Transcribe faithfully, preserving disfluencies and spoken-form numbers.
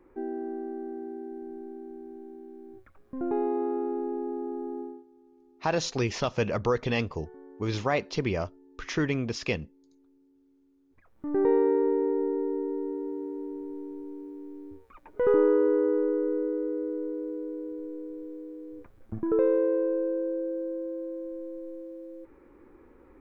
Hattersley suffered a broken ankle, with his right tibia protruding the skin.